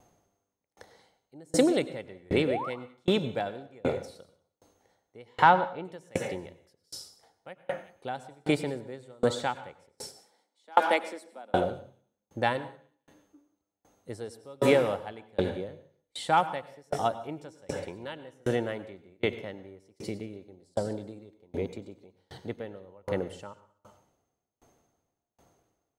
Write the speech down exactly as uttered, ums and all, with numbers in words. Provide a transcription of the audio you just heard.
In a similar category, we can keep bevel gears. They have intersecting axis, but classification is based on the shaft axis. Shaft axis parallel, then is a spur gear or helical gear. Shaft axis are intersecting, not necessarily ninety degree. It can be sixty degree, it can be seventy degree, it can be eighty degree, depending on what kind of shaft.